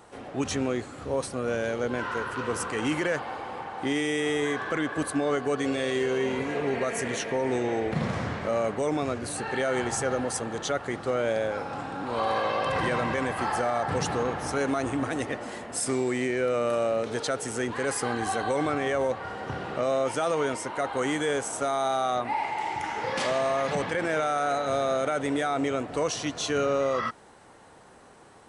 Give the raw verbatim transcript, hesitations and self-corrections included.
Učimo ih osnove, elemente fudbalske igre i prvi put smo ove godine ubacili školu golmana gdje su se prijavili sedam osam dečaka i to je jedan benefit za, pošto sve manje i manje su i dečaci zainteresovani za golmane i evo zadovoljan sam kako ide. Sa od trenera radim ja, Milan Tošić.